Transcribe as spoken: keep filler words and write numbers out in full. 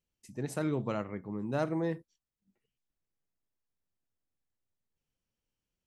si tenés algo para recomendarme.